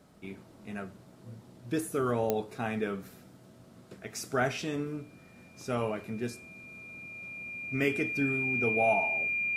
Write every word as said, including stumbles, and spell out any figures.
in a visceral kind of expression, so I can just make it through the wall.